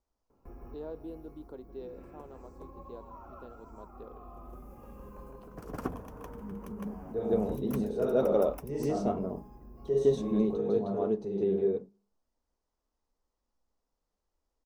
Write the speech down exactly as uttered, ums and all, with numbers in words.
Airbnb 借りてサウナもついててやみたいなこともあったよ。でもいいね。だから富士山の景色のいいところで泊まるっていう